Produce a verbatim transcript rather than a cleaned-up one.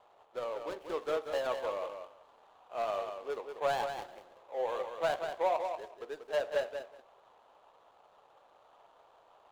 the windshield does have a, a little crack or a crack across it, but it has that